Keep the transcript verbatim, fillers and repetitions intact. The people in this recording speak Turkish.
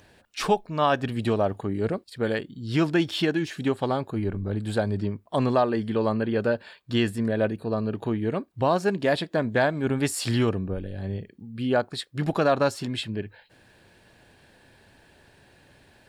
Çok nadir videolar koyuyorum. İşte böyle yılda iki ya da üç video falan koyuyorum. Böyle düzenlediğim anılarla ilgili olanları ya da gezdiğim yerlerdeki olanları koyuyorum. Bazılarını gerçekten beğenmiyorum ve siliyorum böyle. Yani bir yaklaşık bir bu kadar daha silmişimdir.